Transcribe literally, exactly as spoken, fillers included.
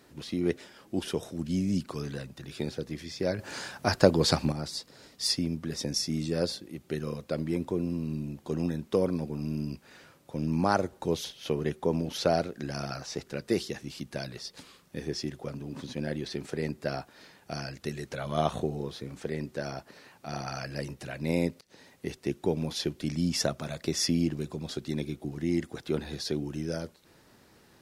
inclusive uso jurídico de la inteligencia artificial, hasta cosas más simples, sencillas, pero también con, con un entorno, con, un, con marcos sobre cómo usar las estrategias digitales. Es decir, cuando un funcionario se enfrenta al teletrabajo, se enfrenta a la intranet, este, cómo se utiliza, para qué sirve, cómo se tiene que cubrir, cuestiones de seguridad.